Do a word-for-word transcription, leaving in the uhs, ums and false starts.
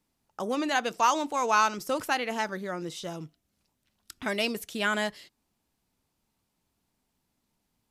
a woman that I've been following for a while, and I'm so excited to have her here on the show. Her name is Kiana.